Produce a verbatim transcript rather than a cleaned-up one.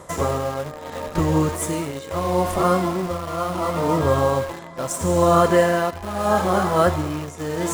Man tut sich auf Allah, das Tor der Paradieses